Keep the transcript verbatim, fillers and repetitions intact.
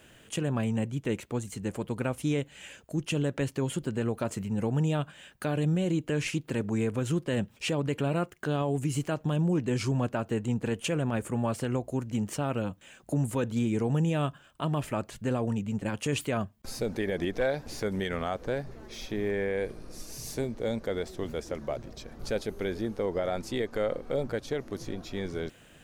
cele mai inedite expoziții de fotografie cu cele peste o sută de locații din România care merită și trebuie văzute și au declarat că au vizitat mai mult de jumătate dintre cele mai frumoase locuri din țară. Cum văd ei România, am aflat de la unii dintre aceștia. Sunt inedite, sunt minunate și sunt încă destul de sălbatice, ceea ce prezintă o garanție că încă cel puțin cincizeci